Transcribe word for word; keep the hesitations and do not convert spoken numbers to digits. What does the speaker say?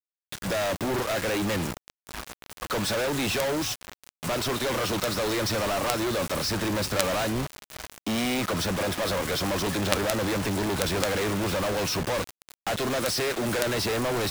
de pur agraïment. Com sabeu, dijous van sortir els resultats d'audiència de la ràdio del tercer trimestre de l'any i, com sempre ens passa, perquè som els últims arribant, havíem tingut l'ocasió d'agrair-vos de nou el suport. Ha tornat a ser un gran E G M, un